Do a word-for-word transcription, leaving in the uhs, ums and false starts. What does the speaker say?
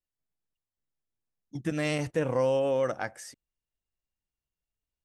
Y tenés terror, acción.